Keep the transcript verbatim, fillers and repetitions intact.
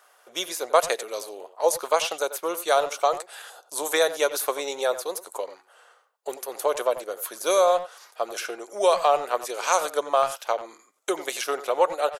Beavis and Butthead oder so, ausgewaschen seit zwölf Jahren im Schrank, so wären die ja bis vor wenigen Jahren zu uns gekommen. Und, und heute waren die beim Friseur, haben eine schöne Uhr an, haben sie ihre Haare gemacht, haben irgendwelche schönen Klamotten an.